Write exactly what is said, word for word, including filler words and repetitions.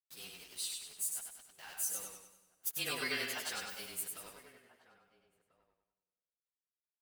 gaming industry and stuff like that. So, you know, we're going to touch on things about